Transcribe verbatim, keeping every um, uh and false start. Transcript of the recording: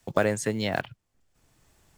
o para enseñar.